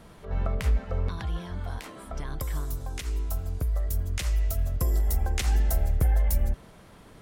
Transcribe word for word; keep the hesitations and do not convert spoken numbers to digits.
audio buzz dot com